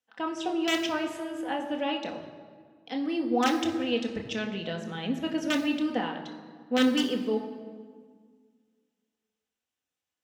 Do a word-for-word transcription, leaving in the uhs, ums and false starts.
comes from your choices as the writer. And we want to create a picture in readers' minds because when we do that, when we evoke